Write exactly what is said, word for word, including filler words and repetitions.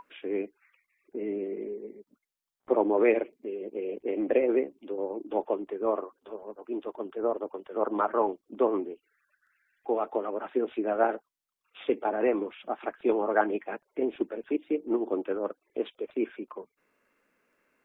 eh, eh, promover eh, eh, en breve do, do contedor, do, do quinto contedor, do contedor marrón, donde coa colaboración cidadá separaremos a fracción orgánica en superficie nun contedor específico